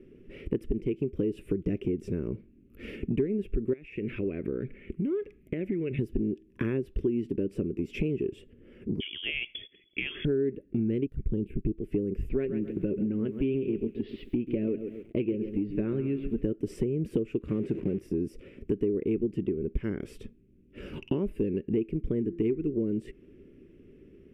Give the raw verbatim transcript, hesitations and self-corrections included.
that's been taking place for decades now. During this progression, however, not everyone has been as pleased about some of these changes. I've heard many complaints from people feeling threatened about not being able to speak out against these values without the same social consequences that they were able to do in the past. Often, they complained that they were the ones